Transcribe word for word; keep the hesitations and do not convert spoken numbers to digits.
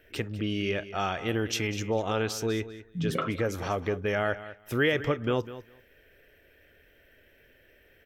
can be uh, interchangeable, honestly, just because of how good they are. Three, I put Mil-